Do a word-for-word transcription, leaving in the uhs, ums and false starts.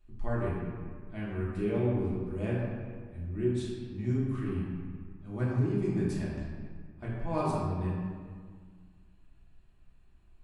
departed, I am regaled with bread and rich new cream, and when leaving the tent, I pause a minute